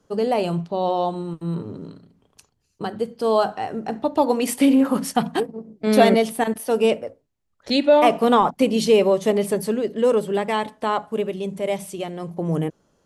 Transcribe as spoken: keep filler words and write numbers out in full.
che lei è un po', mi ha detto, è, è un po' poco misteriosa, cioè Mm, nel senso che, tipo? ecco no, ti dicevo, cioè nel senso lui- loro sulla carta, pure per gli interessi che hanno in comune.